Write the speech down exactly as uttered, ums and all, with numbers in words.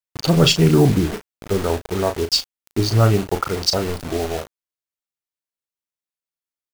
To właśnie lubi, dodał kulawiec, uznaniem pokręcając głową.